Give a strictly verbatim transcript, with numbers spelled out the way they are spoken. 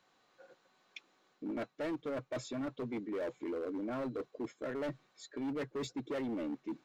Un attento e appassionato bibliofilo, Rinaldo Kufferle, scrive questi chiarimenti.